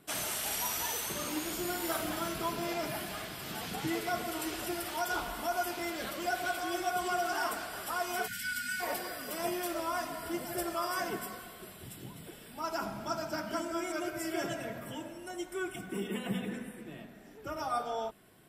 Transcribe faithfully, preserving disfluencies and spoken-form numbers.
水しぶきが舞い込んでいる。ティーカップの水しぶきまだまだ出ている。皆さんじゅうごのまだだ。愛や英雄の愛生きてるの愛まだまだ若干空気が出ている。こんなに空気って入れられるんですね。ただあの